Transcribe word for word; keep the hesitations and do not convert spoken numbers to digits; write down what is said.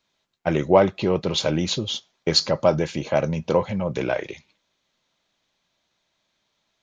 Al igual que otros alisos, es capaz de fijar nitrógeno del aire.